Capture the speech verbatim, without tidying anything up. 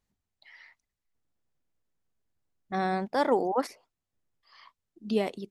Nah, terus dia itu